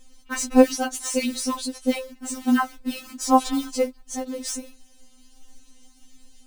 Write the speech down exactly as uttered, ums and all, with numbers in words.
I suppose that's the same sort of thing as of another being exalted, said Lucy.